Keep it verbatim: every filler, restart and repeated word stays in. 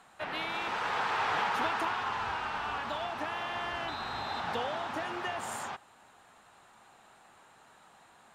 決まった同点同点です。